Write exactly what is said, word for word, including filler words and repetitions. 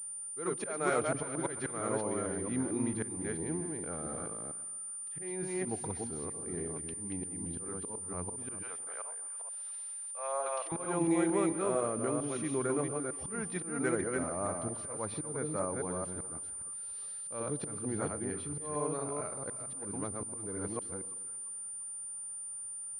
외롭지 않아요. 지금 정부가 있잖아요. 예, 임은미제님, 아, 체인스모커스, 예, 김민영님이 저를 또 하고 빚어주셨네요. 아, 김원영님은 아, 명수 씨 노래는 허를 찌르는 데가 있다. 독사와 신선했다고 하셨습니다. 아, 그렇지 않습니다. 예, 신선한 모르지만 한번 내려가는 것.